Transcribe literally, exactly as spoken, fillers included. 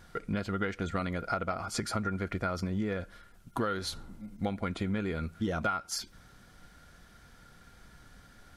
net immigration is running at, at about six hundred fifty thousand a year, grows one point two million. Yeah. That's